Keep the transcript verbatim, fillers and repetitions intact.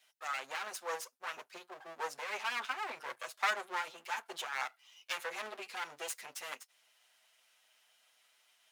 Uh, Giannis was one of the people who was very high on hiring growth. That's part of why he got the job. And for him to become discontent